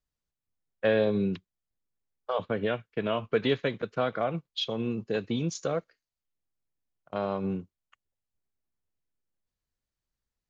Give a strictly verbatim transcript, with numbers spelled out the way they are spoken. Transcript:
Ähm, aber ja, genau. Bei dir fängt der Tag an, schon der Dienstag. Ähm,